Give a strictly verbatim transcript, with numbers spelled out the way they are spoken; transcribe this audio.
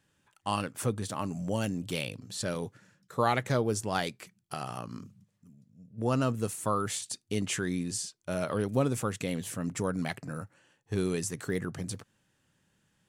on focused on one game. So Karateka was like um, one of the first entries, uh, or one of the first games from Jordan Mechner, who is the creator of Prince of